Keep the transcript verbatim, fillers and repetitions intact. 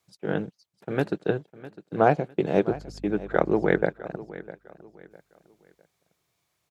students permitted it, might have been able to see the travel way back then.